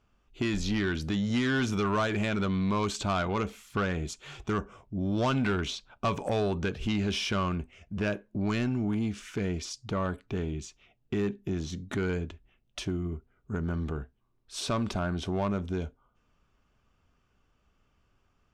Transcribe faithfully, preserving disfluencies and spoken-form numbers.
his years, the years of the right hand of the Most High. What a phrase. The wonders of old that he has shown, that when we face dark days, it is good to remember. Sometimes one of the